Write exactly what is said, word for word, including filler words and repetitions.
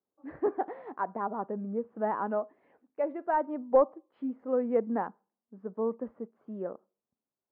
A dáváte mně své ano. Každopádně bod číslo jedna. Zvolte si cíl.